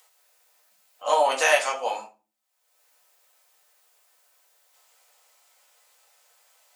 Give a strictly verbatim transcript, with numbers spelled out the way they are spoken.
โอ้ใช่ครับผม